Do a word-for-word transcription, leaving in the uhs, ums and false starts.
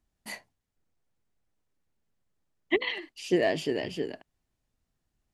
是的，是的，是的。